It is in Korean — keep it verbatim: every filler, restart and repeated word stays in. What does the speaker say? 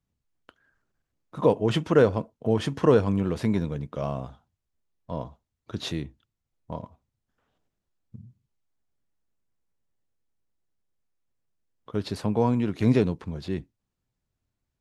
그거 오십 퍼센트의 확, 오십 퍼센트의 확률로 생기는 거니까. 어, 그치. 어, 그렇지. 성공 확률이 굉장히 높은 거지.